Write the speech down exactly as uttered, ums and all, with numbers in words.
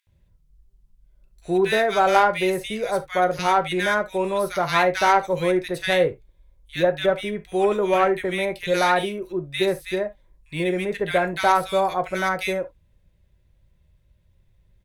कूदय बला बेसी स्पर्धा बिना कोनो सहायताक होइत छै, यद्यपि पोल वॉल्टमे खेलाड़ी उद्देश्य निर्मित डंटासँ अपनाकेँ